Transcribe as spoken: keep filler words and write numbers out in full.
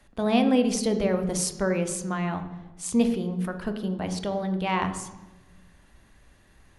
The landlady stood there with a spurious smile, sniffing for cooking by stolen gas.